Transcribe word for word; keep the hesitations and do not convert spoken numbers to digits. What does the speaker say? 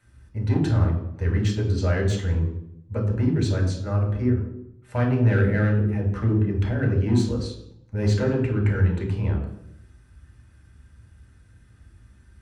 In due time they reached the desired stream, but the beaver signs did not appear. Finding their errand had proved entirely useless, they started to return into camp.